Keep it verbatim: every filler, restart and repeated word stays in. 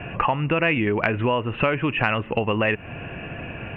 com dot A U, as well as the social channels for all the latest